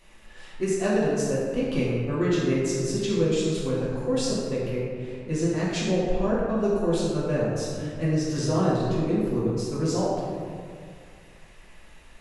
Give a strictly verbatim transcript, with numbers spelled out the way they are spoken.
is evidence that thinking originates in situations where the course of thinking is an actual part of the course of events and is designed to influence the result.